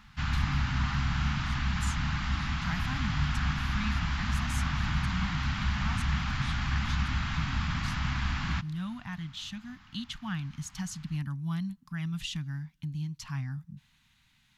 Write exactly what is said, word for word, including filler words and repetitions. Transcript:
Sugar, each wine is tested to be under one gram of sugar in the entire